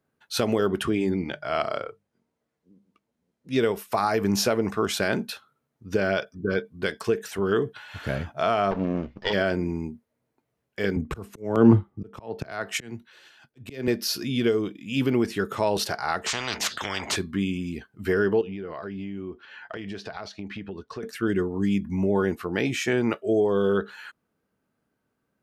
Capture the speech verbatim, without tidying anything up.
somewhere between, uh, you know, five and seven percent that, that, that click through, okay. um, and, and perform the call to action. Again, it's, you know, even with your calls to action, it's going to be variable. You know, are you, are you just asking people to click through to read more information, or